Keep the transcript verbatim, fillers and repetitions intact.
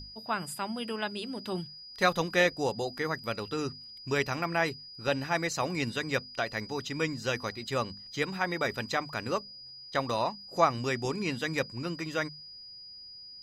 khoảng sáu mươi đô la Mỹ một thùng. Theo thống kê của Bộ Kế hoạch và Đầu tư, mười tháng năm nay, gần hai mươi sáu nghìn doanh nghiệp tại thành phố Hồ Chí Minh rời khỏi thị trường, chiếm hai mươi bảy phần trăm cả nước. Trong đó, khoảng mười bốn nghìn doanh nghiệp ngưng kinh doanh.